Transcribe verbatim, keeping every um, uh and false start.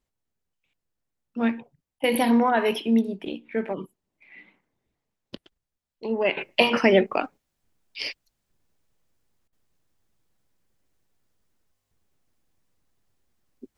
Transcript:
Ouais. Sincèrement, avec humilité, je pense. Ouais, incroyable quoi.